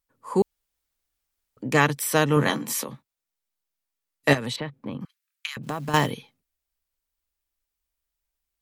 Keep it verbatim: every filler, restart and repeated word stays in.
Garza Lorenzo. Översättning Ebba Berg.